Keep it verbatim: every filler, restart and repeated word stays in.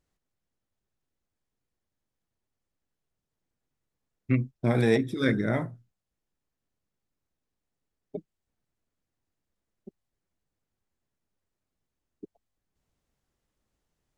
Hum, Olha aí que legal.